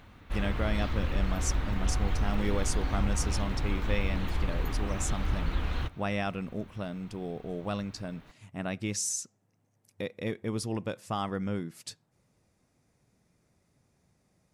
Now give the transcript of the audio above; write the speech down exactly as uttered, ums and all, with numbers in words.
You know, growing up in my in my small town, we always saw prime ministers on T V, and you know, it was always something way out in Auckland or, or Wellington, and I guess it, it, it was all a bit far removed.